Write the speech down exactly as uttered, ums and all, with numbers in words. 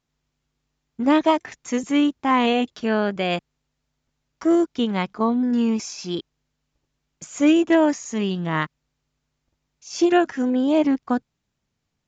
長く続いた影響で空気が混入し、水道水が白く見えること